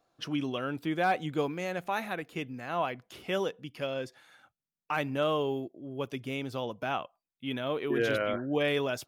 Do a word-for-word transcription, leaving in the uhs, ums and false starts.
we learned through that. You go, man, if I had a kid now, I'd kill it because I know what the game is all about. You know, it would yeah. just be way less